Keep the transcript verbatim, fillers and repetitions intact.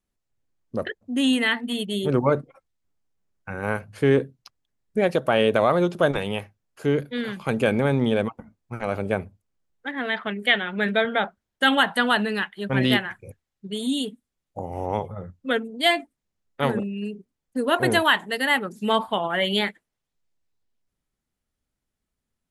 แบบดีนะดีดีไม่รู้ว่าอ่าคือเพื่อจะไปแต่ว่าไม่รู้จะไปไหนไงคืออืมขอนแก่นนี่มันมีอะไรบ้างมหาลัยขอนแก่นมหาลัยขอนแก่นอ่ะเหมือนเป็นแบบจังหวัดจังหวัดหนึ่งอ่ะอยู่มันดีขอนแก่นอ่ะดีอ๋อเออเหมือนแยกเหมือนอ้าวถือว่าเป็นจังหวัดเออเลยก็ได้แบบมอขออะไรเงี้ย